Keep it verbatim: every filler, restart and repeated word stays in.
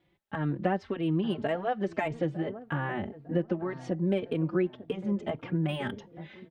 Um, that's what he means. I love this guy says that uh, that the word submit in Greek isn't a command.